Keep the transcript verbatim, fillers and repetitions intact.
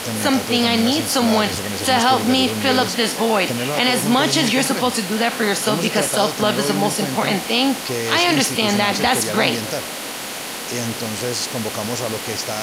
something. I need someone to help me fill up this void. And as much as you're supposed to do that for yourself because self-love is the most important thing, I understand that. That's great.